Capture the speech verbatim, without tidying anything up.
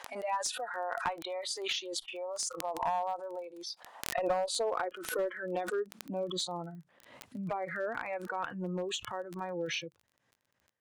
And as for her, I dare say she is peerless above all other ladies, and also I preferred her never no dishonor, and by her I have gotten the most part of my worship.